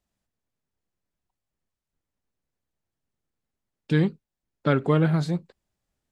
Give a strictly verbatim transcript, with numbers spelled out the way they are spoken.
Sí, tal cual es así.